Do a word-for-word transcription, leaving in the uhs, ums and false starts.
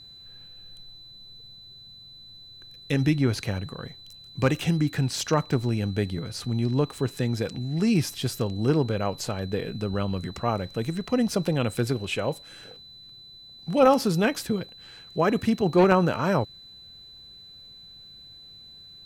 ambiguous category, but it can be constructively ambiguous when you look for things at least just a little bit outside the, the realm of your product. Like if you're putting something on a physical shelf, what else is next to it? Why do people go down the aisle?